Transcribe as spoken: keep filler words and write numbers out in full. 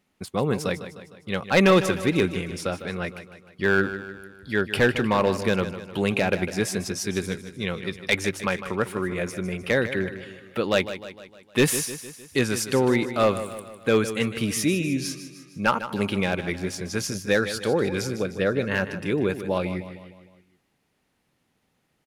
This moment's like, you know, I know it's a video game and stuff, and like your your character model is gonna blink out of existence as soon as it, you know, it exits my periphery as the main character. But like, this is a story of those N P Cs not blinking out of existence. This is their story. This is what they're gonna have to deal with while you